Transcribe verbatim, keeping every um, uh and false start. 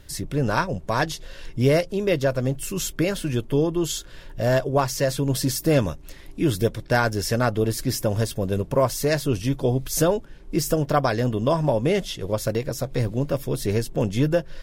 disciplinar, um P A D, e é imediatamente suspenso de todos é, o acesso no sistema. E os deputados e senadores que estão respondendo processos de corrupção estão trabalhando normalmente? Eu gostaria que essa pergunta fosse respondida